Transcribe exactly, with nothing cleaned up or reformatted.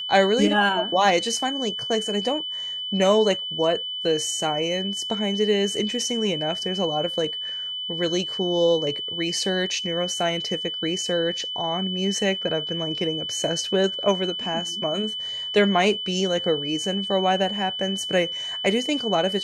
I really don't know Yeah. why. It just finally clicks, and I don't know like what the science behind it is. Interestingly enough, there's a lot of like really cool like research, neuroscientific research on music that I've been like getting obsessed with over the past Mhm. month. There might be like a reason for why that happens, but I I do think a lot of it's